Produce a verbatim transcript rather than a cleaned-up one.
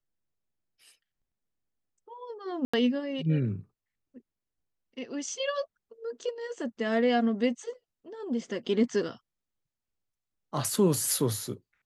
そうなんだ、意外。うん。え、後ろ向きのやつってあれ、あの別なんでしたっけ、列が。あ、そうっす、そうっす。